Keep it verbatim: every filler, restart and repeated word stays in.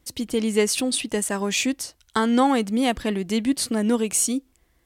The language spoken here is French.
Hospitalisation suite à sa rechute, un an et demi après le début de son anorexie,